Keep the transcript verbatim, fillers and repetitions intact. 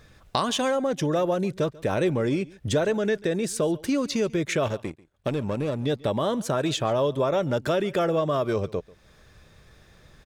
આ શાળામાં જોડાવાની તક ત્યારે મળી જ્યારે મને તેની સૌથી ઓછી અપેક્ષા હતી અને મને અન્ય તમામ સારી શાળાઓ દ્વારા નકારી કાઢવામાં આવ્યો હતો.